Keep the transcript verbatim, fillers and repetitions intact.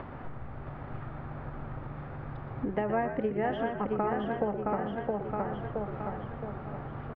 Давай привяжем аккаунт okko.